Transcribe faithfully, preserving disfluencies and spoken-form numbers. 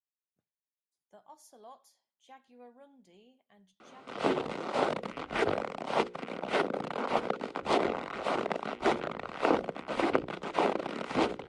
The ocelot, jaguarundi, and jaguarundi